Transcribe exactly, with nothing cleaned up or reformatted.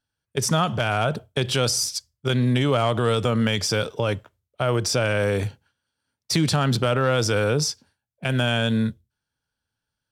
It's not bad. It just, the new algorithm makes it like, I would say two times better as is. And then